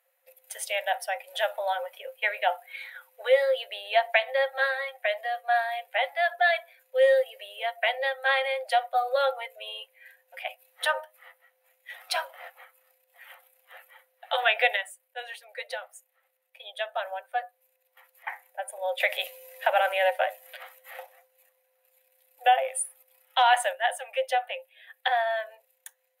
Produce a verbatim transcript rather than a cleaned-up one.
to stand up so I can jump along with you. Here we go. Will you be a friend of mine, friend of mine, friend of mine? Will you be a friend of mine and jump along with me? Okay, jump, jump. Oh my goodness, those are some good jumps. Can you jump on one foot? That's a little tricky. How about on the other foot? Nice. Awesome, that's some good jumping. Um,